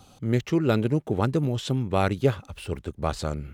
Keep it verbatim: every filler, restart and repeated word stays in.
مےٚ چھ لندنک ونٛدٕ موسم واریاہ افسردٕ باسان۔